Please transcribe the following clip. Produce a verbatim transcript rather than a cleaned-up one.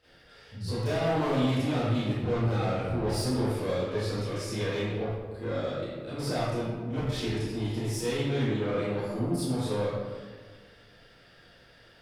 Så där har man lite grann lidit på den här håsen då för decentralisering och eh, jag vill säga att blockkedjetekniken i sig möjliggör innovation som också